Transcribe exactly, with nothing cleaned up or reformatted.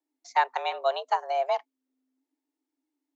sean también bonitas de ver.